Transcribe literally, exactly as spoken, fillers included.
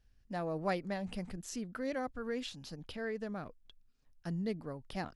Now a white man can conceive great operations and carry them out. A Negro can't.